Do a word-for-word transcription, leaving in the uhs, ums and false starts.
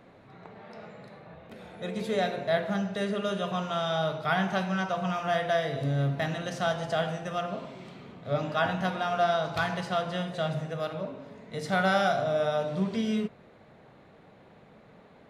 এর কিছু অ্যাডভান্টেজ হলো যখন কারেন্ট থাকবে না তখন আমরা এটা প্যানেলের সাহায্যে চার্জ দিতে পারবো, এবং কারেন্ট থাকলে আমরা কারেন্টের সাহায্যে চার্জ দিতে পারবো। এছাড়া দুটি